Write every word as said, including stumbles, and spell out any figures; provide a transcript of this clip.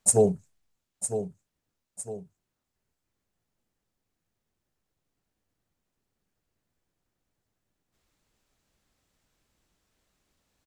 مفهوم. مفهوم. مفهوم.